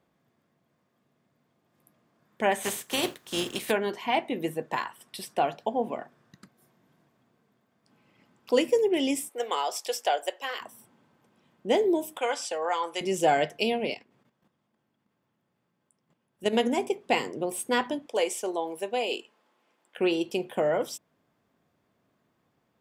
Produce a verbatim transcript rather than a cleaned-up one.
Press Escape key if you're not happy with the path to start over. Click and release the mouse to start the path. Then move cursor around the desired area. The magnetic pen will snap in place along the way, creating curves